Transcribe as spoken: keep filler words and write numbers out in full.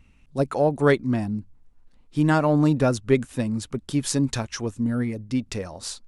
Like all great men, he not only does big things but keeps in touch with myriad details.